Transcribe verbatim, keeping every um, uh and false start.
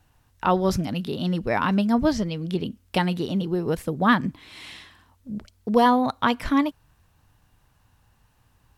I wasn't going to get anywhere. I mean, I wasn't even getting going to get anywhere with the one. Well, I kind of